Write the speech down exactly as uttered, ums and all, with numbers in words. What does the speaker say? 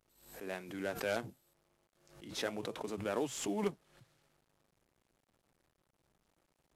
lendülete. Így sem mutatkozott be rosszul.